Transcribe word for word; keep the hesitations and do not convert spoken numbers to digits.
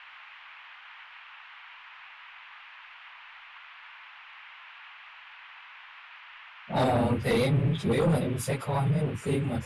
Ờ, thì em chủ yếu là em sẽ coi mấy bộ phim mà